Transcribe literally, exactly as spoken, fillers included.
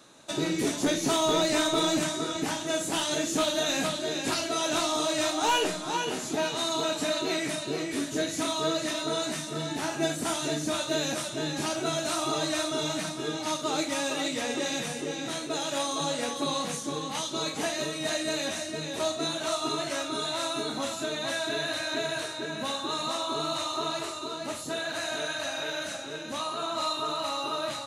چشای من تحت سر شده کربلای من عشق عاشقی چشای من تحت سر شده کربلای من آقا گریه من برای تو آقا گریه تو برای من حسین